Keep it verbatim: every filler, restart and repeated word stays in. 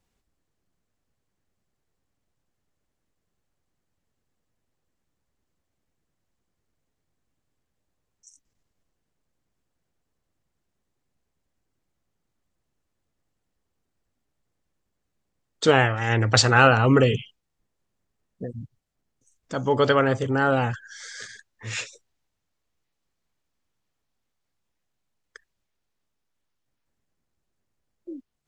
Eh, no pasa nada, hombre. Tampoco te van a decir nada.